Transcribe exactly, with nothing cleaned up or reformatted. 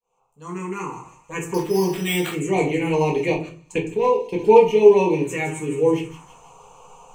No, no, no. That's performance-enhancing drug. You're not allowed to go. To quote, to quote Joe Rogan, it's absolutely worship.